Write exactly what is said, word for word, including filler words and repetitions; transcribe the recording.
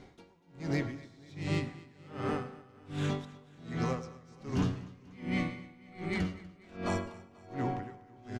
не навести и глаза струи. А люблю